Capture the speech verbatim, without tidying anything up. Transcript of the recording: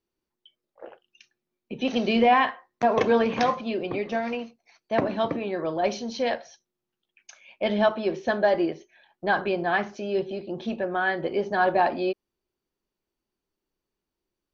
If you can do that, that will really help you in your journey. That will help you in your relationships. It'll help you if somebody is not being nice to you, if you can keep in mind that it's not about you.